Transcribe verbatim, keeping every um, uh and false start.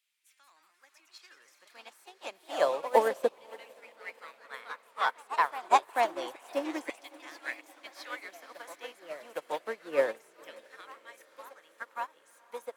Foam lets you choose between a sink and feel or a supportive three-point foam plus. Our pet-friendly, stain-resistant covers ensure your sofa stays beautiful for years. Don't compromise quality for price. Visit